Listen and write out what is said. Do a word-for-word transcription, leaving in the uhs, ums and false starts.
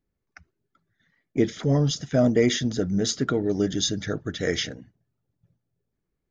It forms the foundations of mystical religious interpretation.